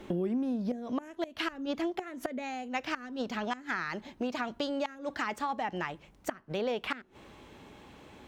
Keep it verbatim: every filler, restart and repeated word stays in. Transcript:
โอ้ยมีเยอะมากเลยค่ะมีทั้งการแสดงนะคะมีทั้งอาหารมีทั้งปิ้งย่างลูกค้าชอบแบบไหนจัดได้เลยค่ะ